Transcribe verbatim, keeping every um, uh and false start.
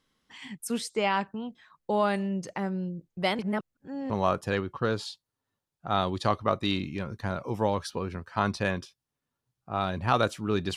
zu stärken. Und ähm, wenn a lot today with Chris, uh, we talk about the you know kind of overall explosion of content uh, and how that's really just